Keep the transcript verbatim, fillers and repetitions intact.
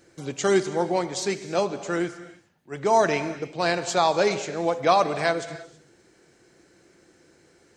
the truth, and we're going to seek to know the truth regarding the plan of salvation, or what God would have us to do.